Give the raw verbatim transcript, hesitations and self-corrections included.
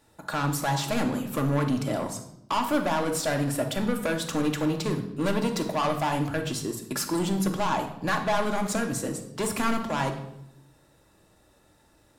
com slash family for more details. Offer valid starting September first, twenty twenty-two. Limited to qualifying purchases. Exclusions apply. Not valid on services. Discount applied.